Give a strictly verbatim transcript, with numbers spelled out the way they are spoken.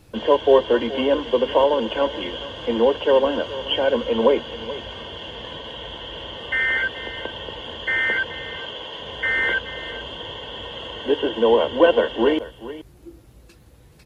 Until four thirty p m for the following counties in North Carolina: Chatham and Wake. This is NOAA weather radar.